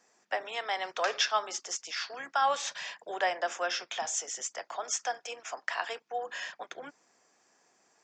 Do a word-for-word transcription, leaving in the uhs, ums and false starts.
Bei mir in meinem Deutschraum ist es die Schulmaus oder in der Vorschulklasse ist es der Konstantin vom Caribou und um